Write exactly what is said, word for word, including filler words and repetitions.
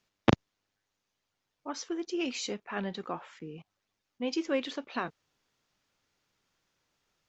Os fyddi di eisiau paned o goffi, wnei di ddweud wrth y plant.